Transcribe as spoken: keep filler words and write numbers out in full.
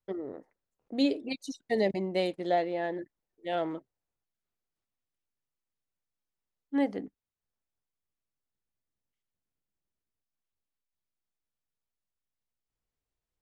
Hmm. Bir geçiş dönemindeydiler yani. Yağmur. Ne dedin?